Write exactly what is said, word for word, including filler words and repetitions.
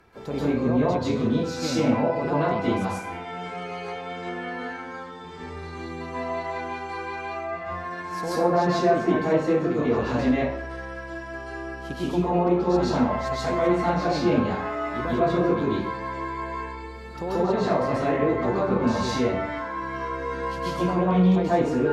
取り組みの軸に支援を行っています。相談しやすい体制づくりをはじめ、引きこもり当事者の社会参加支援や居場所づくり、当事者を支えるご家族の支援、引きこもりに対する